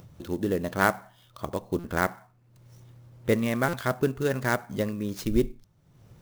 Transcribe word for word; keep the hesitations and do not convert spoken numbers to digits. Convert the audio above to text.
ยูทูบ ได้เลยนะครับขอบพระคุณครับเป็นไงบ้างครับเพื่อนๆครับยังมีชีวิต